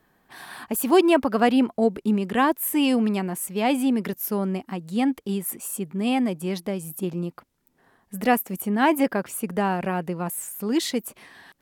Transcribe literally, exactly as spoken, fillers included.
А сегодня поговорим об иммиграции. У меня на связи иммиграционный агент из Сиднея Надежда Здельник. Здравствуйте, Надя. Как всегда, рады вас слышать.